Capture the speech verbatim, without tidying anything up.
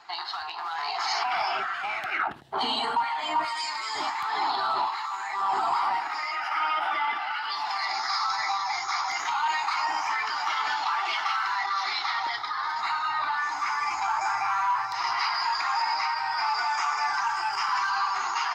Are you fucking lying? Do you really, really, really want to go hard?